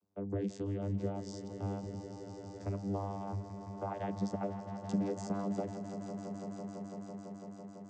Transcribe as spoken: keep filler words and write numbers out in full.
a racially unjust um, kind of law. I, I just, I, to me it sounds like